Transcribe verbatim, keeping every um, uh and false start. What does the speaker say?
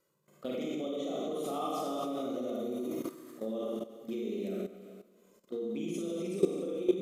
cutting polish आपको साफ साफ नजर आ रही है और ये एरिया तो बीस रखी से ऊपर की